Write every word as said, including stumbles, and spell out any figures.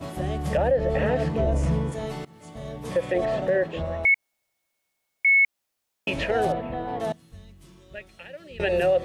God is asking you to think spiritually, eternally. Like, I don't even know if